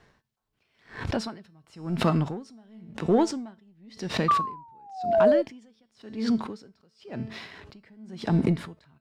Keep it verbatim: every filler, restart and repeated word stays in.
Das waren Informationen von Rosemarie, Rosemarie Wüstefeld von Impuls. Und alle, die sich jetzt für diesen Kurs interessieren, die können sich am Infotag